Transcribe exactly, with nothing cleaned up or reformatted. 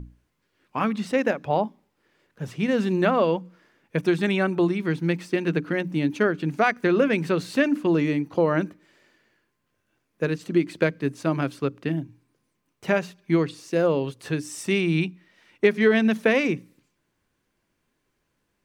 Why would you say that, Paul? Because he doesn't know if there's any unbelievers mixed into the Corinthian church. In fact, they're living so sinfully in Corinth that it's to be expected some have slipped in. Test yourselves to see if you're in the faith.